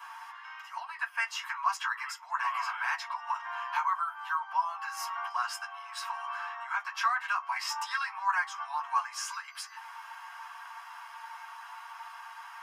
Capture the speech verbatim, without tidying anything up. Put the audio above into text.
The only defense you can muster against Mordek is a magical one. However, your wand is less than useful. You have to charge it up by stealing Mordek's wand while he sleeps.